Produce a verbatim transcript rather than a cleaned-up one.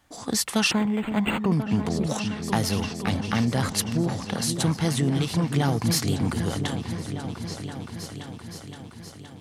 ist wahrscheinlich ein Stundenbuch, also ein Andachtsbuch, das zum persönlichen Glaubensleben gehört.